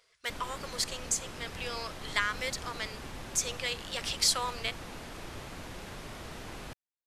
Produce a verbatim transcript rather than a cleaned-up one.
Man orker måske ingenting, man bliver lammet, og man tænker, jeg kan ikke sove om natten.